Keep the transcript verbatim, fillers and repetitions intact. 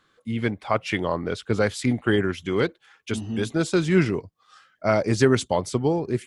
even touching on this, because I've seen creators do it, just mm-hmm. business as usual. Uh, is it responsible if